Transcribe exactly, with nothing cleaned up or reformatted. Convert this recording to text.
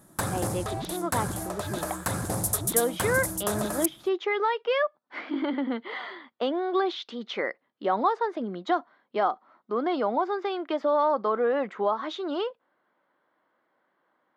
자, 이제 그 친구가 계속 묻습니다. Does your English teacher like you? English teacher, 영어 선생님이죠? 야, 너네 영어 선생님께서 너를 좋아하시니?